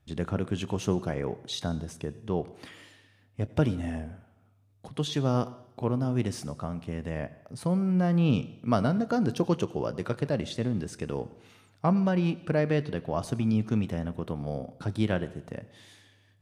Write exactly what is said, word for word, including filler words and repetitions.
で軽く自己紹介をしたんですけど、やっぱりね今年はコロナウイルスの関係でそんなにまあなんだかんだちょこちょこは出かけたりしてるんですけど、あんまりプライベートでこう遊びに行くみたいなことも限られてて、